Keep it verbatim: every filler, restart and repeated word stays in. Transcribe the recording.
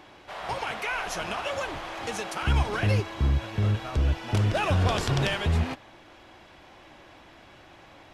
Oh my gosh, another one? Is it time already? That'll cause some damage.